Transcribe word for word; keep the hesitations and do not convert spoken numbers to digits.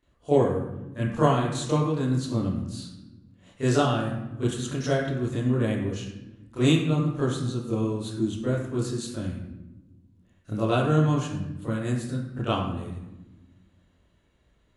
Horror and pride struggled in its lineaments. His eye, which was contracted with inward anguish, gleamed on the persons of those whose breath was his fame, and the latter emotion for an instant predominated.